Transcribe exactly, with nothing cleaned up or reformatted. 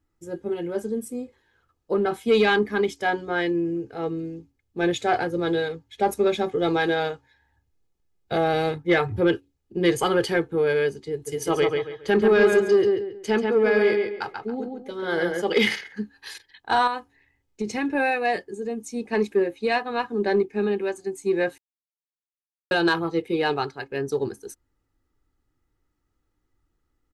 diese Permanent Residency. Und nach vier Jahren kann ich dann mein, ähm, meine Staat, also meine Staatsbürgerschaft oder meine, äh, ja, Permanent, nee, das andere Temporary Residency, sorry, sorry. Temporary, Temporary, Temporary uh, sorry. uh, die Temporary Residency kann ich für vier Jahre machen und dann die Permanent Residency wäre danach nach den vier Jahren beantragt werden. So rum ist es.